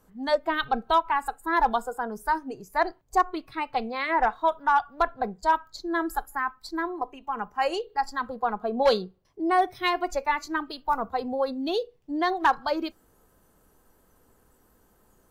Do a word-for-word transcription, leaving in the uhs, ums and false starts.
nơi ca bẩn to ca sặc xaរបស់សិស្សានុសិស្សនិស្សិតចាប់ពីខែកញ្ញារហូតដល់បិទបញ្ចប់ឆ្នាំសិក្សាឆ្នាំពីរពាន់ยี่สิบដល់ឆ្នាំពីរពាន់ยี่สิบเอ็ดនៅខែវិច្ឆិកាឆ្នាំពីរពាន់ยี่สิบเอ็ดនេះនឹងដើម្បី